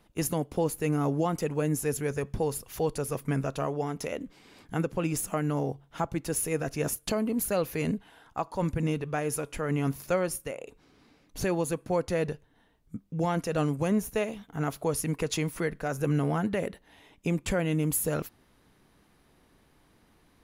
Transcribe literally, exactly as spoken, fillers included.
is now posting uh, Wanted Wednesdays, where they post photos of men that are wanted. And the police are now happy to say that he has turned himself in, accompanied by his attorney on Thursday. So he was reported wanted on Wednesday, and of course him catching afraid because them no one dead. Him turning himself